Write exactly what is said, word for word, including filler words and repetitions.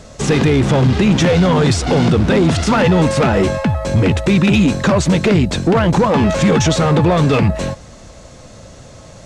C D von D J Noise und dem Dave zweihundertzwei. Mit B B E, Cosmic Gate, Rank One, Future Sound of London.